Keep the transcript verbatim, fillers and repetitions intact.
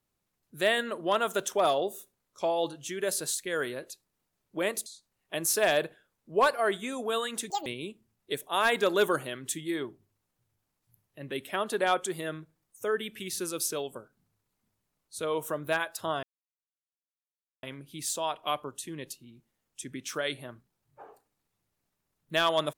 Then one of the twelve, called Judas Iscariot, went and said, "What are you willing to give me if I deliver him to you?" And they counted out to him thirty pieces of silver. So from that time, he sought opportunity to betray him. Now on the